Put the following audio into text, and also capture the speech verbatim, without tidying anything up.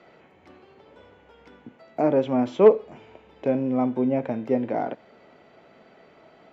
Ares masuk dan lampunya gantian ke Ares.